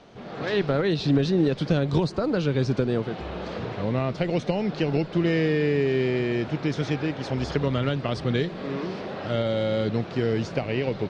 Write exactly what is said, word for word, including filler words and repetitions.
Oui, bah oui, j'imagine, il y a tout un gros stand à gérer cette année en fait. On a un très gros stand qui regroupe tous les, toutes les sociétés qui sont distribuées en Allemagne par Asmodée. Mmh. Euh, donc euh, Istari, Repopé,